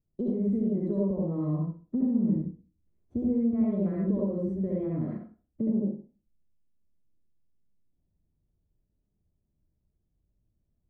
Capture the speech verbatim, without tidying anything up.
一直是一直做工哦。嗯，其实应该也蛮多都是这样啊。嗯。